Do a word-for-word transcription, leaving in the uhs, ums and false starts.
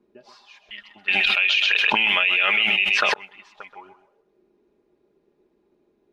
Das spielt in den drei Städten Miami, Nizza und Istanbul.